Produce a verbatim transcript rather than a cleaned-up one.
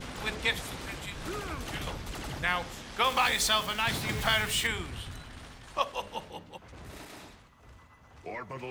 with gifts for Prince. Now, go and buy yourself a nice new pair of shoes. Orbital